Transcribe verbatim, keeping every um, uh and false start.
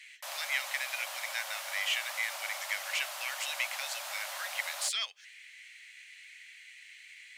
Glenn Youngkin ended up winning that nomination and winning the governorship largely because of that argument. So